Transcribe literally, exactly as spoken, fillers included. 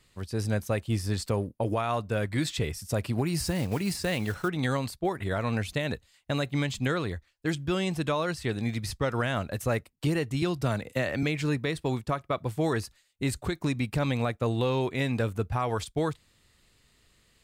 And it's like he's just a, a wild uh, goose chase. It's like, what are you saying? What are you saying? You're hurting your own sport here. I don't understand it. And like you mentioned earlier, there's billions of dollars here that need to be spread around. It's like, get a deal done. Major League Baseball, we've talked about before, is is quickly becoming like the low end of the power sports.